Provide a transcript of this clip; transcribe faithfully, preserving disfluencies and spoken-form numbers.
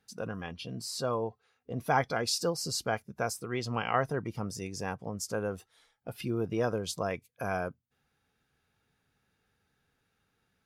that are mentioned. So in fact, I still suspect that that's the reason why Arthur becomes the example instead of a few of the others, like uh,